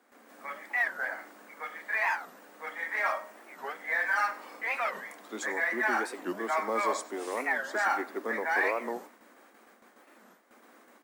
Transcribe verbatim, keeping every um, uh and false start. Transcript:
είκοσι τέσσερα, είκοσι τρία, είκοσι δύο, είκοσι ένα, είκοσι. Χρησιμοποιείται για συγκεντρώση μάζας πυρών σε συγκεκριμένο χρόνο